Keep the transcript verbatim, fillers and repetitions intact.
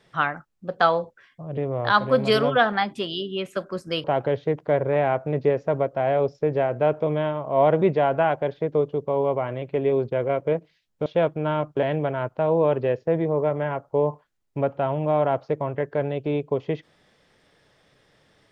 पहाड़। बताओ। अरे बाप रे, आपको जरूर मतलब आना चाहिए ये सब कुछ देख। आकर्षित कर रहे हैं आपने जैसा बताया, उससे ज्यादा तो मैं और भी ज्यादा आकर्षित हो चुका हूँ अब आने के लिए उस जगह पे। तो मैं अपना प्लान बनाता हूँ और जैसे भी होगा मैं आपको बताऊंगा और आपसे कांटेक्ट करने की कोशिश